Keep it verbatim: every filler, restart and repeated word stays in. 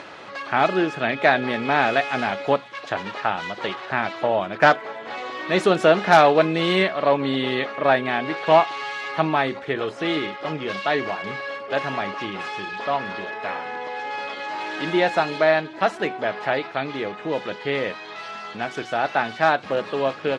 หารือสถานการณ์เมียนมาและอนาคตฉันทามติห้าข้อนะครับในส่วนเสริมข่าววันนี้เรามีรายงานวิเคราะห์ทำไมเพโลซี่ต้องเยือนไต้หวันและทำไมจีนถึงต้องเดือดดาลอินเดียสั่งแบนพลาสติกแบบใช้ครั้งเดียวทั่วประเทศนักศึกษาต่างชาติเปิดตัวเครือ